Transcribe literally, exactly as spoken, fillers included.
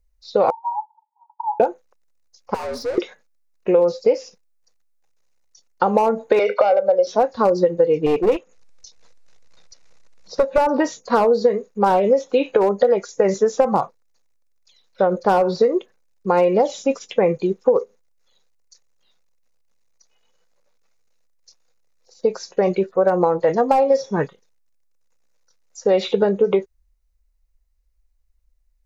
So column thousand, close this. Amount paid column ಅಲ್ಲಿ ಸಹ thousand ಬರೀರಿ. So from this thousand minus the total expenses amount. From thousand minus six twenty-four. six twenty-four amount ಅನ್ನ minus ಮಾಡಿ. So ಎಷ್ಟು ಬಂತು?